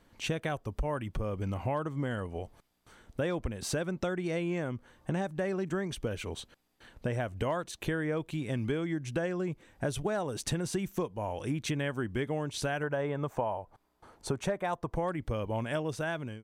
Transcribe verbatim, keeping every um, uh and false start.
check out the Party Pub in the heart of Maryville. They open at seven thirty a m and have daily drink specials. They have darts, karaoke, and billiards daily, as well as Tennessee football each and every Big Orange Saturday in the fall. So check out the Party Pub on Ellis Avenue.